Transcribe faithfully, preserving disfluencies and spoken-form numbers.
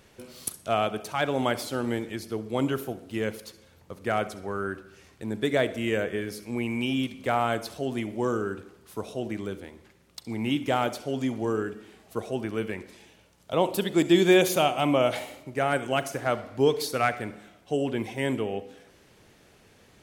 Uh, the title of my sermon is The Wonderful Gift of God's Word. And the big idea is we need God's holy word for holy living. We need God's holy word for holy living. I don't typically do this. I, I'm a guy that likes to have books that I can hold and handle.